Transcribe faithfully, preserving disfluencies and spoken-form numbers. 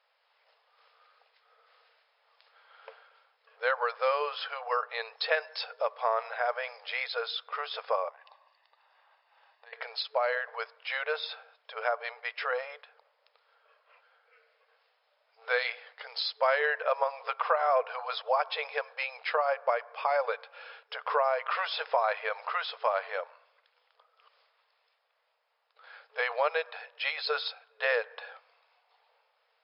There were those who were intent upon having Jesus crucified. They conspired with Judas to have him betrayed. They conspired among the crowd who was watching him being tried by Pilate to cry, "Crucify him, crucify him." They wanted Jesus dead.